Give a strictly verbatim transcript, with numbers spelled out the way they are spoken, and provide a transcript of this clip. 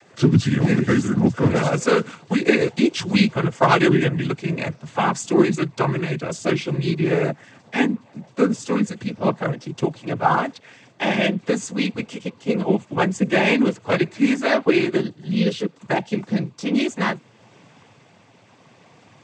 to the G M A because of North Korea. So we uh, each week on a Friday we're going to be looking at the five stories that dominate our social media and the stories that people are currently talking about. And this week we're kicking off once again with quite a teaser where the leadership vacuum continues. Now